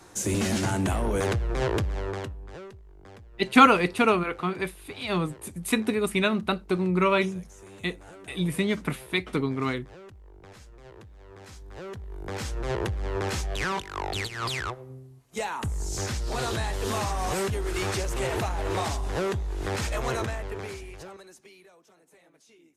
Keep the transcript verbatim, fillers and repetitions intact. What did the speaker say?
Sí, and I know it. Es choro, es choro, pero es como- es feo. Siento que cocinaron tanto con Grovyle. El, el diseño es perfecto con Grovyle. Yeah, when I'm at the mall, security just can't fight them all. And when I'm at the beach, I'm in a speedo trying to tan my cheeks.